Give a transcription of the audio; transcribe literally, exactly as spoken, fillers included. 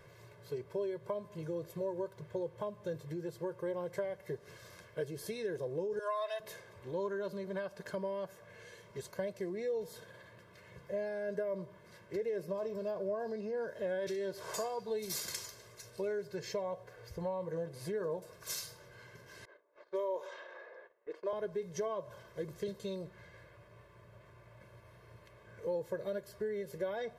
So you pull your pump, you go, it's more work to pull a pump than to do this work right on a tractor. As you see, there's a loader on it. The loader doesn't even have to come off. Just crank your wheels. And um, it is not even that warm in here. It is probably, where's the shop thermometer? It's zero. So it's not a big job. I'm thinking, oh, for an unexperienced guy,